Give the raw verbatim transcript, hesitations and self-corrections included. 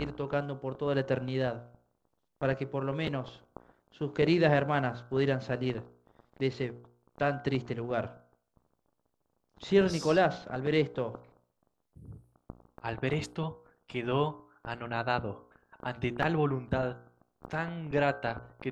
ir tocando por toda la eternidad, para que por lo menos sus queridas hermanas pudieran salir de ese tan triste lugar. Sir Nicolás, al ver esto, al ver esto quedó anonadado ante tal voluntad tan grata que